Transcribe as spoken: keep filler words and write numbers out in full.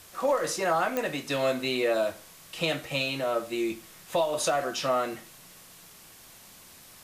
Of course, you know, I'm going to be doing the uh, campaign of the Fall of Cybertron